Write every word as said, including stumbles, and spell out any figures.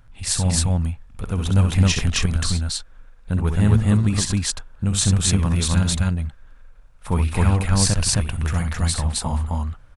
He saw, he saw me, but there was no kinship between, between us, and with him, with him at least, least no sympathy of understanding, for he cowered acceptably and dragged himself on.